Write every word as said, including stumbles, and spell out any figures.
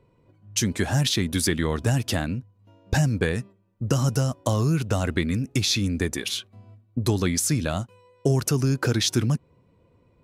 Çünkü her şey düzeliyor derken, pembe daha da ağır darbenin eşiğindedir. Dolayısıyla ortalığı karıştırmak